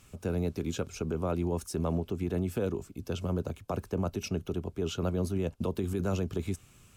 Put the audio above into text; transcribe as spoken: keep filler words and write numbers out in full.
Na terenie Tylicza przebywali łowcy mamutów i reniferów i też mamy taki park tematyczny, który po pierwsze nawiązuje do tych wydarzeń prehistorycznych,